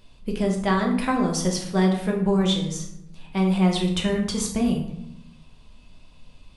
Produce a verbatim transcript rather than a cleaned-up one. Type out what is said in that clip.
because Don Carlos has fled from Borges and has returned to Spain.